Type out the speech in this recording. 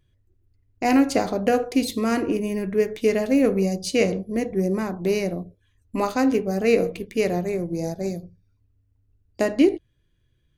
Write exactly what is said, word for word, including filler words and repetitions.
En ochako dog tic man I nino dwe pyero aryo wiye acel me dwe me abiro mwaka alip aryo ki pyero aryo wiye aryo. Ladit